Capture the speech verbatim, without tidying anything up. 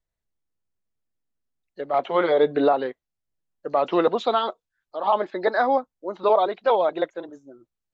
ابعتهولي يا ريت بالله عليك. ابعتهولي. بص انا اروح اعمل فنجان قهوه وانت دور عليه كده، وهاجي لك تاني باذن الله.